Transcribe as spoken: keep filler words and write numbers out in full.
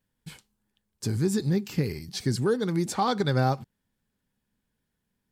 to visit Nick Cage, because we're going to be talking about